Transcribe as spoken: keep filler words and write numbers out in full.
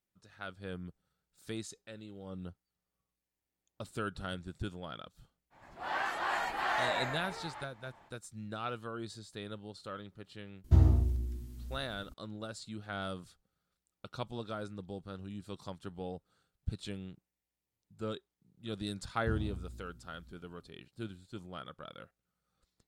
to have him face anyone a third time through, through the lineup. And, and that's just that that that's not a very sustainable starting pitching plan unless you have a couple of guys in the bullpen who you feel comfortable pitching the you know the entirety of the third time through the rotation through the, through the lineup rather.